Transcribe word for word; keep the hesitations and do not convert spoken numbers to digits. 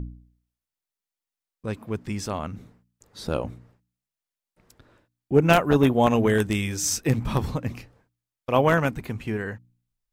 like with these on. So would not really want to wear these in public, but I'll wear them at the computer.